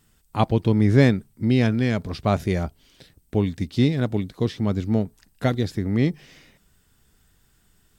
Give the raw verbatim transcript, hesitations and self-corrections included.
από το μηδέν μία νέα προσπάθεια πολιτική, ένα πολιτικό σχηματισμό κάποια στιγμή.